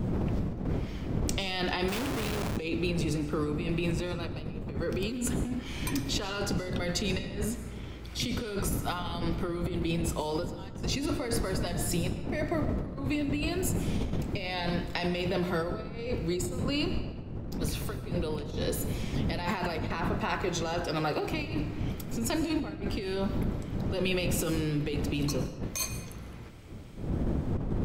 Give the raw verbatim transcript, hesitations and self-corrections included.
And I made baked beans using Peruvian beans. They're like my favorite beans. Shout out to Bert Martinez. She cooks um, Peruvian beans all the time. So she's the first person I've seen prepare Peruvian beans. And I made them her way recently. It was freaking delicious. And I had like half a package left. And I'm like, okay, since I'm doing barbecue, let me make some baked beans with it.